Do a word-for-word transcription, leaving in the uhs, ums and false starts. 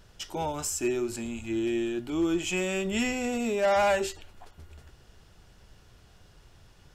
com seus enredos geniais.